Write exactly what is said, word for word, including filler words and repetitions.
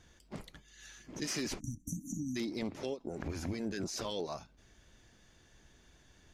This is particularly important with wind and solar.